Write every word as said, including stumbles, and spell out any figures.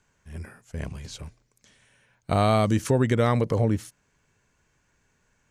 and her family. So uh, before we get on with the Holy